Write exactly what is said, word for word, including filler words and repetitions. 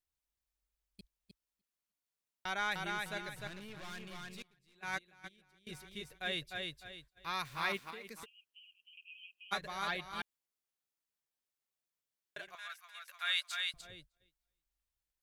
हिंसक धनी वाणिज्यिक जिलाक बीच स्थित अछि आ हाईटेक अवस्थित अछि।